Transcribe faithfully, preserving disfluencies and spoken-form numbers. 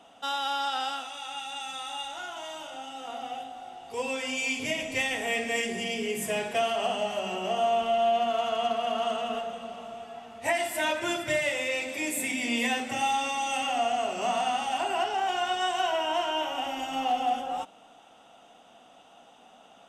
कोई ये कह नहीं सका है सब पे किसी अता।